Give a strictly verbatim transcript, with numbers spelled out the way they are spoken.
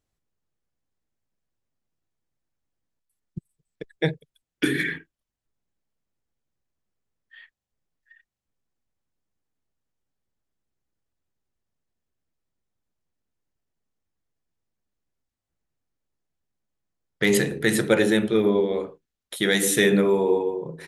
Pensa, pensa, por exemplo, que vai ser no.